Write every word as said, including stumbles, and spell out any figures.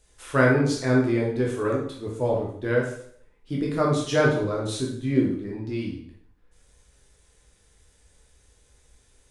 friends and the indifferent to the thought of death, he becomes gentle and subdued indeed.